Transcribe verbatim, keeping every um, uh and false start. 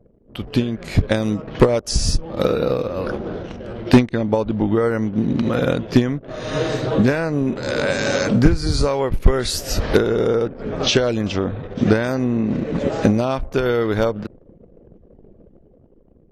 To think and perhaps uh, thinking about the Bulgarian uh, team, then uh, this is our first uh, challenger. Then and after we have. The